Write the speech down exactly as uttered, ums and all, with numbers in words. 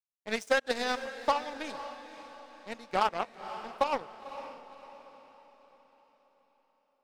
And he said to him, "Follow me." And he got up and followed.